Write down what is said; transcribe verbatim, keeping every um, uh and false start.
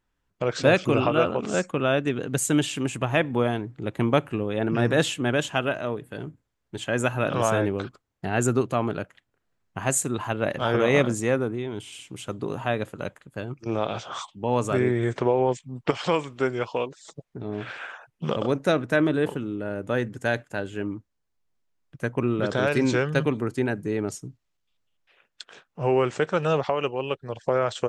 مالكش في باكل، لا الحراق لا خالص؟ باكل عادي، ب- بس مش مش بحبه يعني، لكن باكله يعني، ما امم. يبقاش ما يبقاش حراق قوي، فاهم؟ مش عايز احرق لساني معاك. برضه، يعني عايز ادوق طعم الاكل. احس الحرق ايوه الحرقية معاك. بالزيادة دي مش مش هتدوق حاجة في الاكل، فاهم؟ لا بوظ عليك. دي تبوظ تبوظ الدنيا خالص. اه. طب لا. وانت بتعمل ايه في الدايت بتاعك بتاع الجيم؟ بتاكل بتاع بروتين الجيم، بتاكل بروتين قد ايه مثلا؟ هو الفكرة ان انا بحاول بقول لك ان رفيع